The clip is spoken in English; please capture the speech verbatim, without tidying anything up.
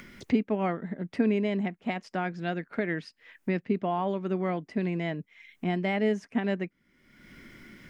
People are tuning in, have cats, dogs, and other critters. We have people all over the world tuning in. And that is kind of the